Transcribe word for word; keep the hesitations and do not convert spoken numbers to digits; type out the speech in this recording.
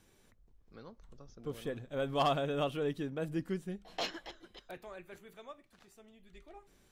Mais non, pourtant ça me pauvre Shell, elle va devoir, elle va devoir jouer avec une masse d'écho, tu sais. Attends, elle va jouer vraiment avec toutes les cinq minutes de déco là?